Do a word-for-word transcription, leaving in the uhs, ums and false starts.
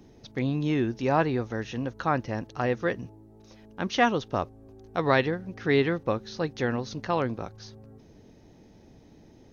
bringing you the audio version of content I have written. I'm Shadows Pup, a writer and creator of books like journals and coloring books.